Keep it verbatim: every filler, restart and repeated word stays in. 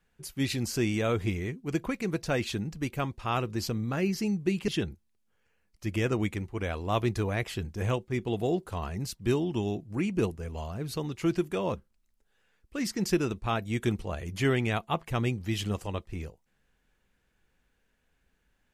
It's Vision C E O here with a quick invitation to become part of this amazing beacon. Together we can put our love into action to help people of all kinds build or rebuild their lives on the truth of God. Please consider the part you can play during our upcoming Vision-a-thon appeal.